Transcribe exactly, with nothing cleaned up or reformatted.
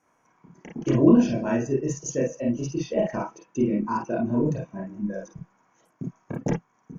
Ironischerweise ist es letztendlich die Schwerkraft, die den Adler am Herunterfallen hindert.